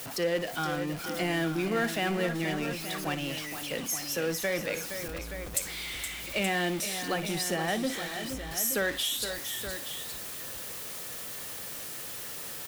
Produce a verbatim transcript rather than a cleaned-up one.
did, um, and we were a family of nearly twenty kids, so it was very big. And like you said, searched